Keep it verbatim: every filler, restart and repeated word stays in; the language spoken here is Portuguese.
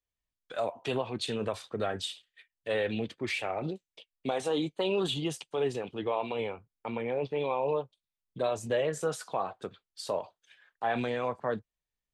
pela pela rotina da faculdade é muito puxado, mas aí tem os dias que, por exemplo, igual amanhã. Amanhã eu tenho aula das dez às quatro só. Aí amanhã eu acordo.